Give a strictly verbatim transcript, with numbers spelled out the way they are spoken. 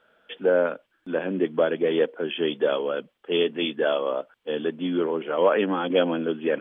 لە لە هەندێک بارگایە پەژەی داوە پێدەی داوە لە دیوی ڕۆژاوە ئێمە ئاگامان لە زیان